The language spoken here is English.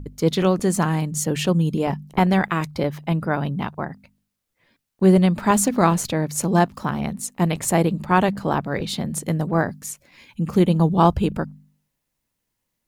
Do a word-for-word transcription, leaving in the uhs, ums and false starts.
digital design, social media, and their active and growing network. With an impressive roster of celeb clients and exciting product collaborations in the works, including a wallpaper